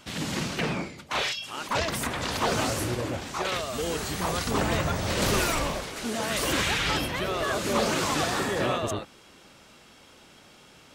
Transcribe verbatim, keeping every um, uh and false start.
じゃあ